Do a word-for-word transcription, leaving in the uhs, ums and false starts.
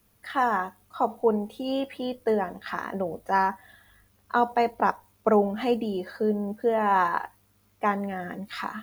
ค่ะ ขอบคุณที่พี่เตือนค่ะ หนูจะเอาไปปรับปรุงให้ดีขึ้นเพื่อการงานค่ะ